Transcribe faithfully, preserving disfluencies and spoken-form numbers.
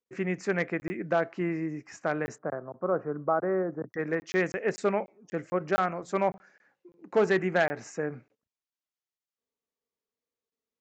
definizione che ti dà chi sta all'esterno, però c'è il barese, c'è il leccese e sono, c'è il foggiano, sono cose diverse.